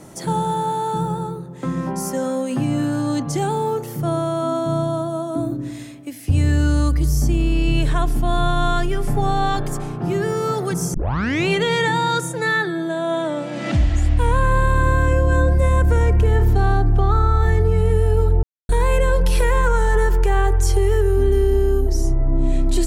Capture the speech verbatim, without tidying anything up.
tall, so you don't fall. If you could see how far you've walked, you would see that all's not lost. I will never give up on you. I don't care what I've got to lose. Just